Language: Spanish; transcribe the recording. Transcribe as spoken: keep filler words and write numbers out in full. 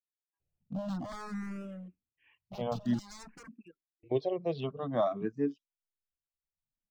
No, um, Pero sí, muchas veces yo creo que a veces